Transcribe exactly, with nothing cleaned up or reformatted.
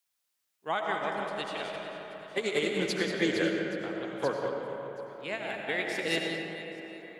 Roger, welcome to the show. Hey, Aiden, it's great to meet you. Yeah, very excited